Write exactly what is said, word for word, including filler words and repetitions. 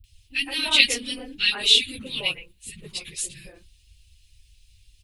And now, gentlemen, I wish you good morning, said Monte Cristo.